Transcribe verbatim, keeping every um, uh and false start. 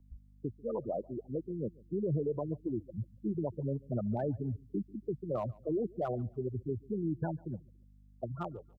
To celebrate, we are making a school ahead of on the solution. He's offering an amazing fifty percent off all selling services to new customers. And Hubble,